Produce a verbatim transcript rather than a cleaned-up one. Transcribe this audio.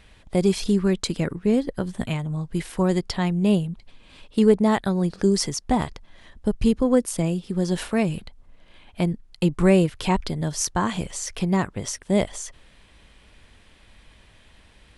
that if he were to get rid of the animal before the time named, he would not only lose his bet, but people would say he was afraid, and a brave captain of Spahis cannot risk this.